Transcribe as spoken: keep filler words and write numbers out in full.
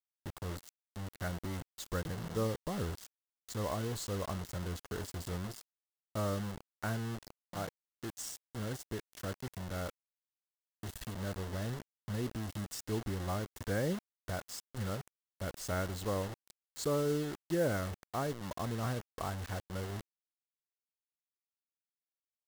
because you can be spreading the virus. So I also understand those criticisms, um, and like it's you know it's a bit tragic in that if he never went, maybe he'd still be alive today. That's you know that's sad as well. So yeah, I I mean I have I had no